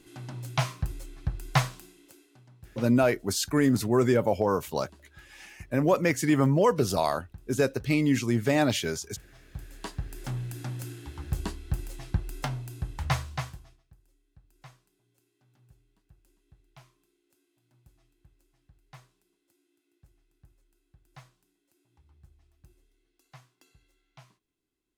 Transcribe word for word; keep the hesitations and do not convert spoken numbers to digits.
The night with screams worthy of a horror flick. And what makes it even more bizarre is that the pain usually vanishes.